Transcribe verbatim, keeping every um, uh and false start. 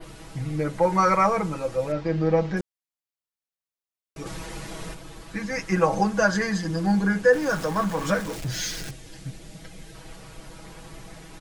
me pongo a grabarme lo que voy haciendo durante el... Sí, sí, y lo junta así sin ningún criterio a tomar por saco.